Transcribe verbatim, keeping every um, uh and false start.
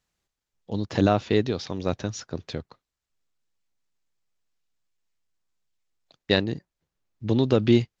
Onu telafi ediyorsam zaten sıkıntı yok. Yani bunu da bir